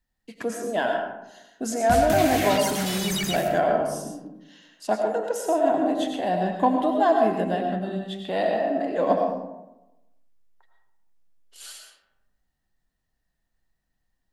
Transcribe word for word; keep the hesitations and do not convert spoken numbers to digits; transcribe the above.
E cozinhar. Cozinhar não é um negócio muito legal, assim. Só quando a pessoa realmente quer, né? Como tudo na vida, né? Quando a gente quer, é melhor.